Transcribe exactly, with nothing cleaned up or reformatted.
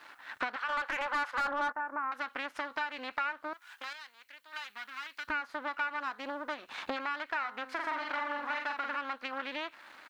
प्रधानमन्त्रीले भाषण गर्नुमा आज प्रेस चौतारी नेपालको नयाँ नेतृत्वलाई बधाई तथा शुभकामना दिनुहुँदै एमालेका अध्यक्ष समेत रहनुभएका प्रधानमन्त्री ओलीले